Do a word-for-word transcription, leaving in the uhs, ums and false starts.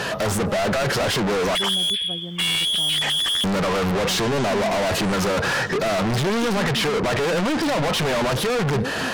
as the bad guy, because I actually really like that I've watched him, and I, I like him as a, um, he's really just like a true, like, everything I watch him, I'm like, you're a good,